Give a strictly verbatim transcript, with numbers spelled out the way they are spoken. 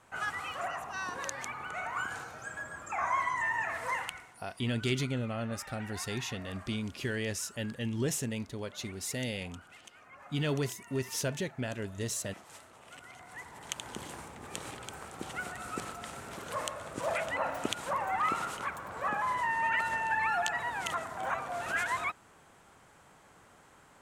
Uh, you know, engaging in an honest conversation and being curious and, and listening to what she was saying, you know, with, with subject matter this sense.